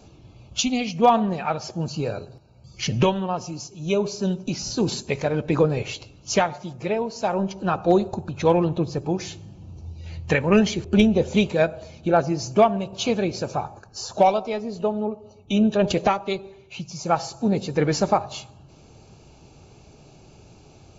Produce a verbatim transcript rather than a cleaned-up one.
Cine ești, Doamne? A răspuns el. Și Domnul a zis, eu sunt Iisus pe care îl prigonești. Ți-ar fi greu să arunci înapoi cu piciorul într-un țepuș? Tremurând și plin de frică, el a zis, Doamne, ce vrei să fac? Scoală-te, i-a zis Domnul, intră în cetate și ți se va spune ce trebuie să faci.